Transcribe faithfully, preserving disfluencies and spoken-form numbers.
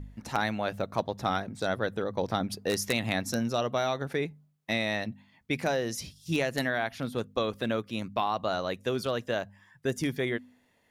time with a couple times that I've read through a couple times is Stan Hansen's autobiography. And because he has interactions with both Inoki and Baba, like those are like the, the two figures